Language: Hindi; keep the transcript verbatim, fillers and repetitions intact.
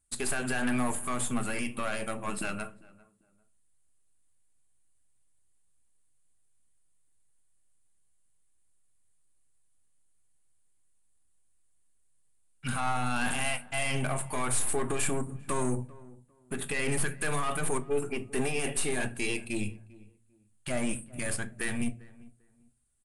उसके साथ जाने में ऑफ कोर्स मजा ही तो आएगा बहुत ज्यादा। हाँ, एंड ऑफ कोर्स फोटोशूट तो कुछ कह ही नहीं सकते, वहां पे फोटोज इतनी अच्छी आती है कि क्या ही कह सकते हैं। नहीं